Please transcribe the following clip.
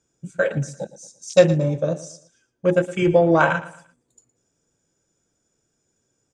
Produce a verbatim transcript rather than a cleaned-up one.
For instance, said Mavis, with a feeble laugh.